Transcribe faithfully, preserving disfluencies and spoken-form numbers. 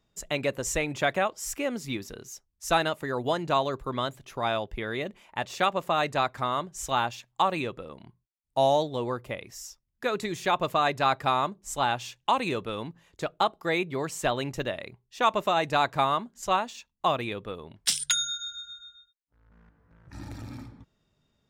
and get the same checkout Skims uses. Sign up for your one dollar per month trial period at shopify.com slash audioboom. All lowercase. Go to shopify.com slash audioboom to upgrade your selling today. Shopify.com slash audioboom.